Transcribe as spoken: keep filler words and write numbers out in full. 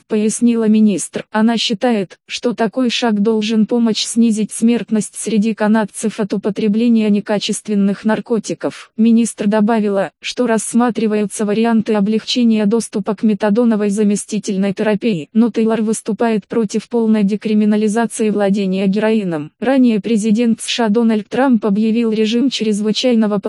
пояснила министр. Она считает, что такой шаг должен помочь снизить смертность среди канадцев от употребления некачественных наркотиков. Министр добавила, что рассматриваются варианты облегчения доступа к метадоновой заместительной терапии, но Тейлор выступает против полной декриминализации владения героином. Ранее президент США Дональд Трамп объявил режим чрезвычайного положения